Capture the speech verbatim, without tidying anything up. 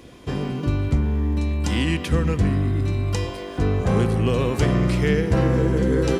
eternally with loving care.